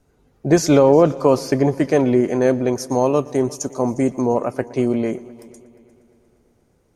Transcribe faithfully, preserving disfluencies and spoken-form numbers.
This lowered costs significantly, enabling smaller teams to compete more effectively.